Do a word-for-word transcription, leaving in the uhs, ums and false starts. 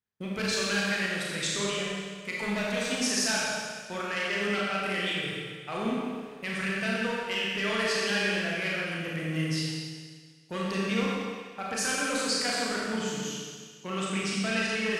un personaje de nuestra historia que combatió sin cesar por la idea de una patria libre, aún enfrentando el peor escenario de la guerra de independencia. Contendió, a pesar de los escasos recursos, con los principales líderes